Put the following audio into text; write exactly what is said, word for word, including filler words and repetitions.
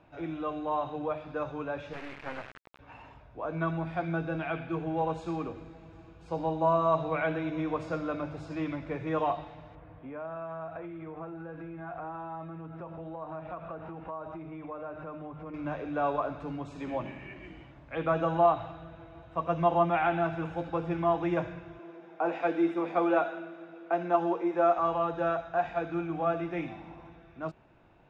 إلا الله وحده لا شريك له، وأن محمدًا عبده ورسوله صلى الله عليه وسلم تسليمًا كثيرا. يا أيها الذين آمنوا اتقوا الله حق تقاته ولا تموتن إلا وأنتم مسلمون. عباد الله، فقد مر معنا في الخطبة الماضية الحديث حول أنه إذا أراد أحد الوالدين